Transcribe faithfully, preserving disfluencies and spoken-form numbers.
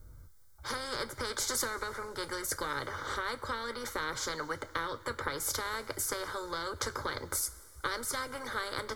Hey, it's Paige DeSorbo from Giggly Squad. High quality fashion without the price tag. Say hello to Quince. I'm snagging high-end